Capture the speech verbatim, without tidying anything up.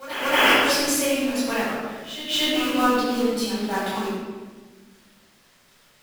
whatever, some savings, whatever, should be going to give it to you in about twenty